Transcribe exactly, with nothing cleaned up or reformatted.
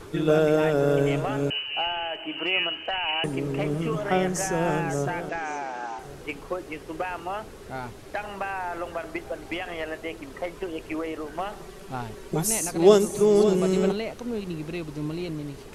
Jibril mentah Jibril Saka Jingkut Jingsuba mah Tang ba long ban bit ban biang yang lede Kim Kencu ya kiwai rumah Mana nak kena Bagaimana lek Kamu ini Jibril betul melian ini